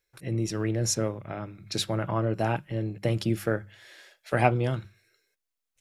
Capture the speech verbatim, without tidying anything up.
in these arenas. So um, just want to honor that and thank you for for having me on.